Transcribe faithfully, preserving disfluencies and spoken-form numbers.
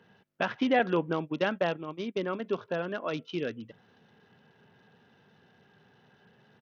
وقتی در لبنان بودم برنامه‌ای به نام دختران آیتی را دیدم.